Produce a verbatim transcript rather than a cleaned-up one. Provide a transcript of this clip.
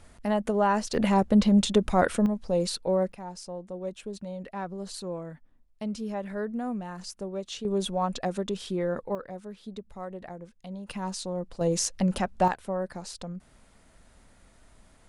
And at the last it happened him to depart from a place or a castle, the which was named Abilasor. And he had heard no mass, the which he was wont ever to hear, or ever he departed out of any castle or place, and kept that for a custom.